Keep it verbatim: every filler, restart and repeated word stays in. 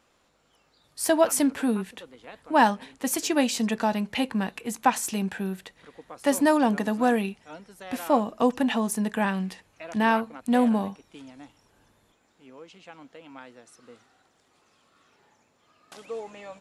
So what's improved? Well, the situation regarding pig muck is vastly improved. There's no longer the worry. Before, open holes in the ground. Now, no more.